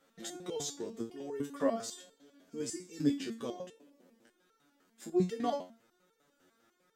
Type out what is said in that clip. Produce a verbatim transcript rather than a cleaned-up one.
into the gospel of the glory of Christ, who is the image of God. For we do not